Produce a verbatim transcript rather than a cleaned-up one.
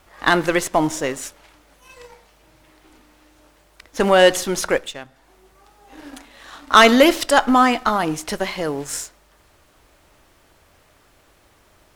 and the responses. Some words from Scripture. I lift up my eyes to the hills.